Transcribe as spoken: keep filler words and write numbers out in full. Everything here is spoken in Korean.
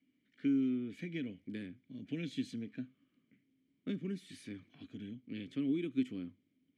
그 세계로 네. 어, 보낼 수 있습니까? 네, 보낼 수 있어요. 아 그래요? 네, 저는 오히려 그게 좋아요.